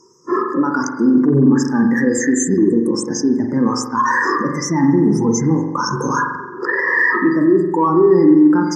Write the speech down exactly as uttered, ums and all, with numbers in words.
lakattiin puhumasta tuosta siitä pelosta, että sään muu voisi loukkaantua. Mutta viikkoa myöhemmin kaksi